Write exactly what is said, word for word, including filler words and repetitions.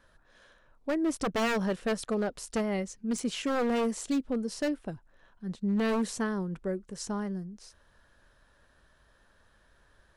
When Mister Bell had first gone upstairs, Missus Shaw lay asleep on the sofa, and no sound broke the silence.